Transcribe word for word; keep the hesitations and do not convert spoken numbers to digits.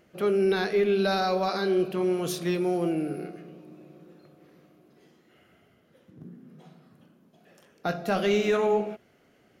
إلا وأنتم مسلمون. التغيير